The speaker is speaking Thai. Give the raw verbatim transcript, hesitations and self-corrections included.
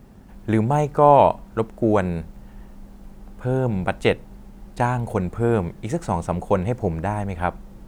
หรือไม่ก็รบกวนเพิ่มบัดเจ็ตจ้างคนเพิ่มอีกสัก สองสาม คนให้ผมได้ไหมครับ